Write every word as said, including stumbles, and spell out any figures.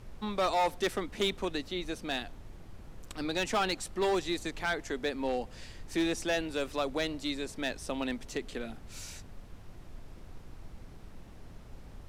Number of different people that Jesus met, and we're going to try and explore Jesus' character a bit more through this lens of like when Jesus met someone in particular.